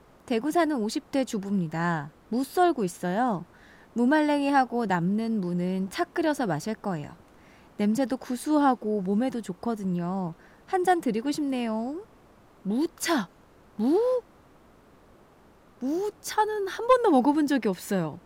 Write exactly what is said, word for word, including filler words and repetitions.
대구 사는 오십 대 주부입니다. 무 썰고 있어요. 무말랭이하고 남는 무는 차 끓여서 마실 거예요. 냄새도 구수하고 몸에도 좋거든요. 한 잔 드리고 싶네요. 무차! 무? 무차는 한 번도 먹어본 적이 없어요.